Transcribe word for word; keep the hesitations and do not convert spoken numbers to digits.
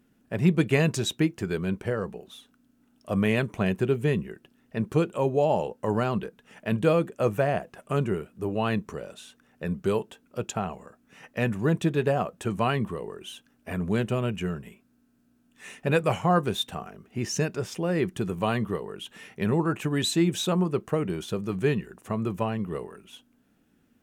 And he began to speak to them in parables. A man planted a vineyard, and put a wall around it, and dug a vat under the winepress, and built a tower, and rented it out to vine-growers, and went on a journey. And at the harvest time he sent a slave to the vine-growers, in order to receive some of the produce of the vineyard from the vine-growers.